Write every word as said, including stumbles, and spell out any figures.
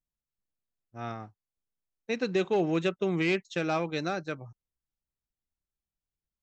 हाँ, नहीं तो देखो वो जब तुम वेट चलाओगे ना, जब